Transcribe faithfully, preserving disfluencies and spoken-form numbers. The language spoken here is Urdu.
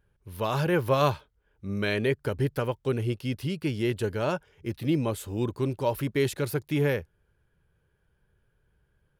واہ رے واہ! میں نے کبھی توقع نہیں کی تھی کہ یہ جگہ اتنی مسحور کن کافی پیش کر سکتی ہے۔